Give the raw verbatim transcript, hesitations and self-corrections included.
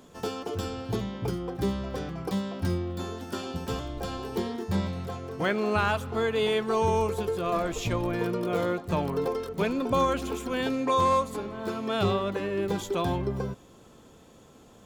When the last pretty roses are showing their thorn, when the boisterous wind blows and I'm out in a storm,